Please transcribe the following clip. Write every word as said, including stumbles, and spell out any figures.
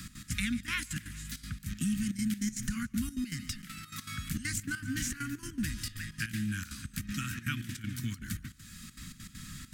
ambassadors, even in this dark moment. Let's not miss our moment. And now, the Hamilton Quarter.